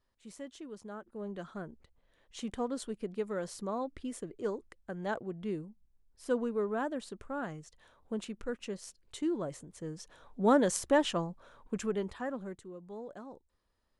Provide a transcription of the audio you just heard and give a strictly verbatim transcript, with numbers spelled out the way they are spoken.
She said she was not going to hunt. She told us we could give her a small piece of ilk, and that would do. So we were rather surprised when she purchased two licenses, one a special, which would entitle her to a bull elk.